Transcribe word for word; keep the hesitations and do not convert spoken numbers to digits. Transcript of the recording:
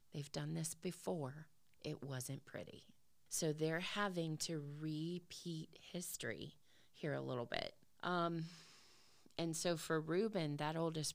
They've done this before. It wasn't pretty. So they're having to repeat history here a little bit. Um, and so for Reuben, that oldest